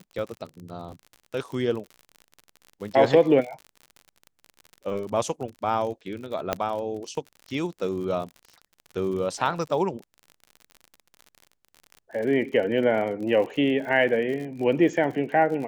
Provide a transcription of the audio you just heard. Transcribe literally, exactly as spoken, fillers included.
kéo tới tận uh, tới khuya luôn. Vẫn chưa bao suất luôn á? Ừ, bao suất luôn, bao kiểu nó gọi là bao suất chiếu từ uh, từ sáng tới tối luôn. Thế thì kiểu như là nhiều khi ai đấy muốn đi xem phim khác nhưng mà